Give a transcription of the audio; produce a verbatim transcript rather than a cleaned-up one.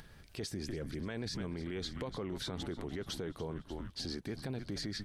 Και στις διαβημένες συνομιλίες που ακολούθησαν στο Υπουργείο Εξωτερικών συζητήθηκαν επίσης